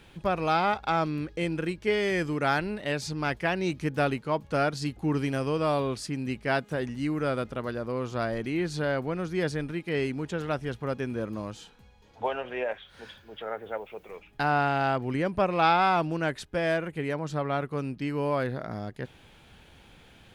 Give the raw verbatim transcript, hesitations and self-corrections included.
Parlar amb Enrique Duran, és mecànic d'helicòpters i coordinador del Sindicat Lliure de Treballadors Aeris. Eh, buenos días, Enrique, y muchas gracias por atendernos. Buenos días, muchas gracias a vosotros. Uh, volíem parlar amb un expert, queríamos hablar contigo... Uh, que...